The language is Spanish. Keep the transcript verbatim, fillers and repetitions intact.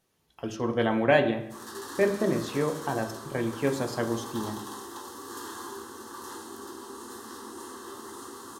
Al sur de la muralla, perteneció a las religiosas agustinas.